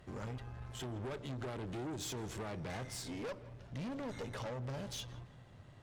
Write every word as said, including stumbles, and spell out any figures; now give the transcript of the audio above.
right? So what you gotta do is serve fried bats? Yep. Do you know what they call bats?